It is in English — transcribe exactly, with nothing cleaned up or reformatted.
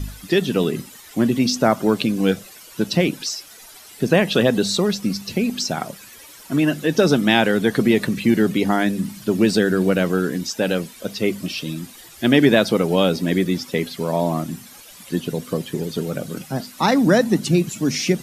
digitally? When did he stop working with the tapes? Because they actually had to source these tapes out. I mean, it, it doesn't matter. There could be a computer behind the wizard or whatever instead of a tape machine. And maybe that's what it was. Maybe these tapes were all on Digital Pro Tools or whatever. I, I read the tapes were shipped